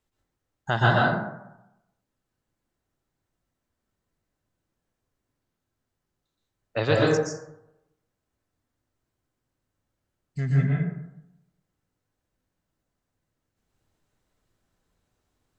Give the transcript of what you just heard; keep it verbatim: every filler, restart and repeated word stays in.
Aha. Aha. Evet. Evet. Hı Hı hı. hı.